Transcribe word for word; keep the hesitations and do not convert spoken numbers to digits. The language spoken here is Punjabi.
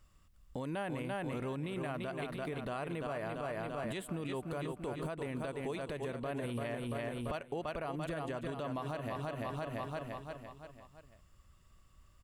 ਉਹਨਾਂ ਨੇ ਰੋਨੀ ਨਾਂ ਦਾ ਇੱਕ ਕਿਰਦਾਰ ਨਿਭਾਇਆ ਜਿਸ ਨੂੰ ਲੋਕਾਂ ਨੂੰ ਧੋਖਾ ਦੇਣ ਦਾ ਕੋਈ ਤਜਰਬਾ ਨਹੀਂ ਹੈ, ਪਰ ਉਹ ਭਰਮ ਜਾਂ ਜਾਦੂ ਦਾ ਮਾਹਰ ਹੈ।